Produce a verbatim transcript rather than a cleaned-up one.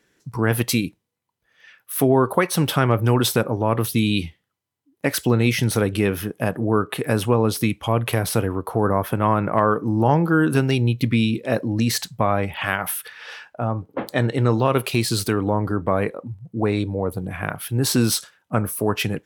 brevity. For quite some time, I've noticed that a lot of the explanations that I give at work, as well as the podcasts that I record off and on, are longer than they need to be, at least by half. Um, and in a lot of cases, they're longer by way more than a half. And this is unfortunate.